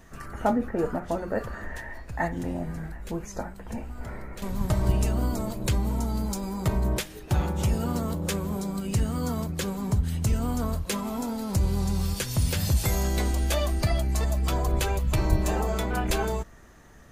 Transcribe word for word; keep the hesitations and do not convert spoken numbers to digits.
Probably play with my phone a bit and then we start the game.